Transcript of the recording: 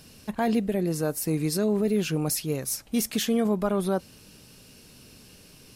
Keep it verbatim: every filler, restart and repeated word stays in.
о либерализации визового режима с ЕС. Из Кишинева Бороза.